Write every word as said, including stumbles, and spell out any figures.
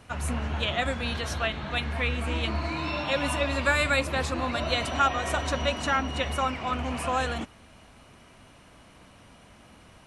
And yeah, everybody just went went crazy, and it was it was a very very special moment. Yeah, to have a, such a big championships on on home soil. And